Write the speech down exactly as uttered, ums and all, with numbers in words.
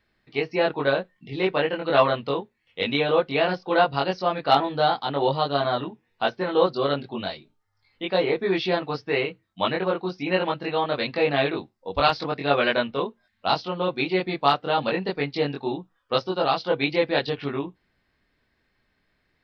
కేసీఆర్ కూడా ఢిల్లీ పర్యటనకు రావడంతో ఎన్డీఏలో టీఆర్ఎస్ కూడా భాగస్వామి కానుందా అన్న ఊహాగానాలు హస్తినలో జోరందుకున్నాయి. ఇక ఏపీ విషయానికొస్తే మొన్నటి వరకు సీనియర్ మంత్రిగా ఉన్న వెంకయ్య నాయుడు ఉపరాష్ట్రపతిగా వెళ్లడంతో రాష్ట్రంలో బీజేపీ పాత్ర మరింత పెంచేందుకు ప్రస్తుత రాష్ట్ర బీజేపీ అధ్యక్షుడు